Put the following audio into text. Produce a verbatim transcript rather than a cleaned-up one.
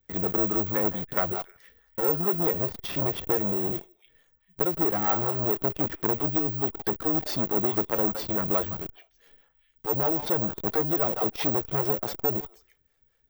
dobrodružné výpravy. Rozhodně hezčí než ten můj. Brzy ráno mě totiž probudil zvuk tekoucí vody dopadající na dlažbu. Pomalu jsem otevíral oči ve snaze aspoň